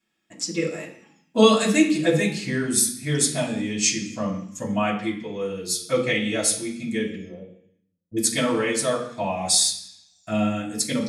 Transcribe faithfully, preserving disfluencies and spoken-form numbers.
to do it? Well, I think I think here's here's kind of the issue from from my people is, okay, yes, we can go do it. It's going to raise our costs. Uh, it's going to